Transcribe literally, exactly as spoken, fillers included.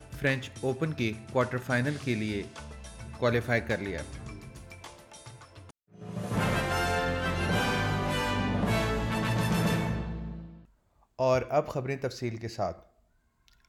French open के quarter final के लिए क्वालिफाई कर लिया। और अब खबरें तफसील के साथ।